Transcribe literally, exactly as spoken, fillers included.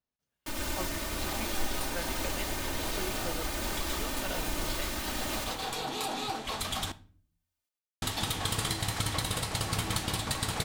Els dispositius pràcticament s'usa de protecció per a